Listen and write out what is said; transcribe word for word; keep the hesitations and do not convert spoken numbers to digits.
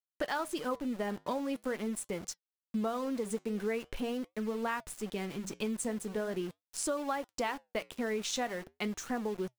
But Elsie opened them only for an instant, moaned as if in great pain, and relapsed again into insensibility, so like death that Carrie shuddered and trembled with